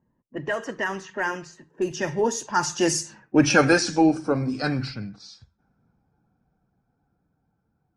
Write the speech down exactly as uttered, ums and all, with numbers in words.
The Delta Downs grounds feature horse pastures which are visible from the entrance.